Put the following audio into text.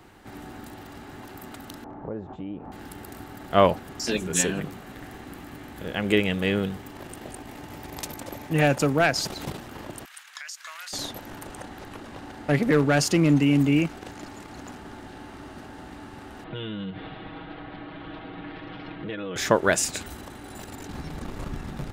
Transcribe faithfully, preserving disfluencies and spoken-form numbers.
What is G? Oh, sitting down. Sitting. I'm getting a moon. Yeah, it's a rest. Rest bonus. Like if you're resting in D and D. Hmm. Get a little short rest.